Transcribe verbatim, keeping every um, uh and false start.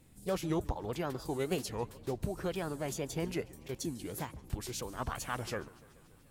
要是有保罗这样的后卫喂球，有布克这样的外线牵制，这进决赛不是手拿把掐的事儿吗？